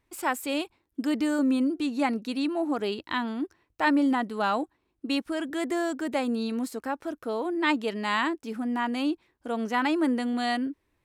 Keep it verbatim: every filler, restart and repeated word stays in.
सासे गोदोमिन बिगियानगिरि महरै, आं तामिलनाडुआव बेफोर गोदो गोदायनि मुसुखाफोरखौ नागिरना दिहुन्नानै रंजानाय मोनदोंमोन।